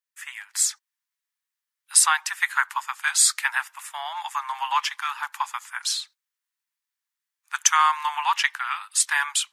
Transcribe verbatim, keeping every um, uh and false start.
fields. A scientific hypothesis can have the form of a nomological hypothesis. The term nomological stems